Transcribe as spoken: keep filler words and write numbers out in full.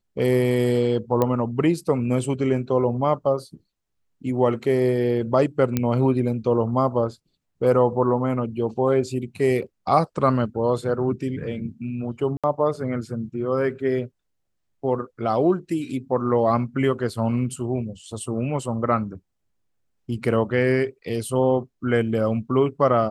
Eh, por lo menos Bristol no es útil en todos los mapas, igual que Viper no es útil en todos los mapas, pero por lo menos yo puedo decir que Astra me puedo ser útil en muchos mapas en el sentido de que por la ulti y por lo amplio que son sus humos, o sea, sus humos son grandes y creo que eso le, le da un plus para,